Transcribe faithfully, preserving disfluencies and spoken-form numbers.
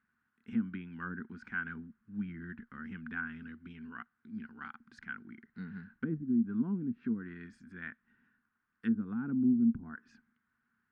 him being murdered was kind of weird, or him dying or being ro- you know robbed is kind of weird. Mm-hmm. Basically, the long and the short is, is that there's a lot of moving parts.